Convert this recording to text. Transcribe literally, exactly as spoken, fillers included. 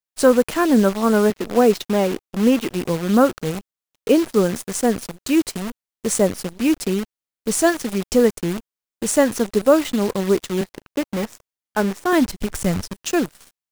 So the canon of honorific waste may, immediately or remotely, influence the sense of duty, the sense of beauty, the sense of utility, the sense of devotional or ritualistic fitness, and the scientific sense of truth.